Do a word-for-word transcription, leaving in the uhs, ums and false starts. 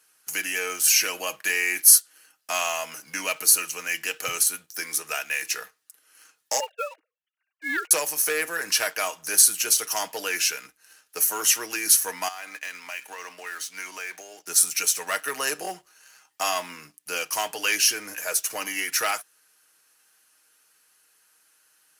videos, show updates, um, new episodes when they get posted, things of that nature. Also, do yourself a favor and check out This Is Just a Compilation, the first release from mine and Mike Rodemoyer's new label, This Is Just a Record label. Um, the compilation has twenty-eight tracks.